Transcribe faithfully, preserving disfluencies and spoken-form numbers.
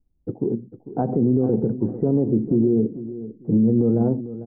ha tenido repercusiones y sigue teniéndolas